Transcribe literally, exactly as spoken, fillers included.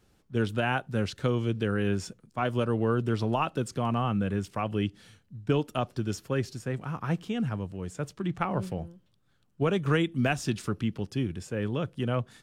there's that, there's COVID, there is five-letter word. There's a lot that's gone on that has probably built up to this place to say, wow, I can have a voice. That's pretty powerful. Mm-hmm. What a great message for people, too, to say, look, you know,